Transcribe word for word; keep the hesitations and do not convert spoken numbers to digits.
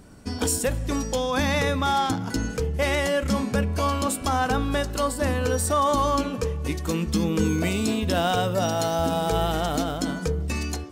Hacerte un poema es romper con los parámetros del sol y con tu mirada